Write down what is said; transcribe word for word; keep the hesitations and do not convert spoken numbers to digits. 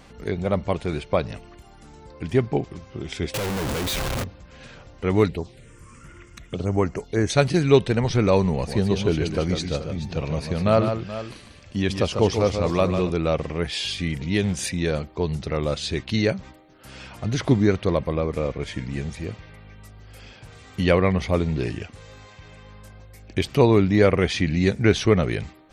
en gran parte de España. El tiempo pues, está en el país, ¿no? revuelto. revuelto. Eh, Sánchez lo tenemos en la ONU, haciéndose el estadista, estadista internacional, internacional y estas, y estas cosas, cosas hablando, hablando de la resiliencia contra la sequía. Han descubierto la palabra resiliencia y ahora no salen de ella. Es todo el día resiliente, les suena bien.